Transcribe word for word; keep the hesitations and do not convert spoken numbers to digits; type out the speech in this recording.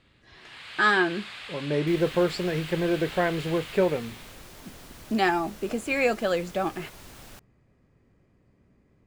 Um, or maybe the person that he committed the crimes with killed him. No, because serial killers don't